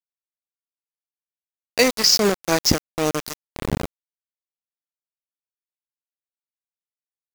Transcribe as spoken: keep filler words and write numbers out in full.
Эдисон и Катя в городе.